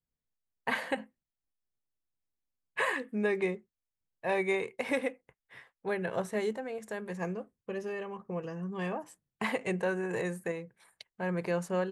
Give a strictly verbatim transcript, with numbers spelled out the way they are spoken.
No, ok, ok. Bueno, o sea, yo también estaba empezando, por eso éramos como las dos nuevas. Entonces, este, ahora me quedo sola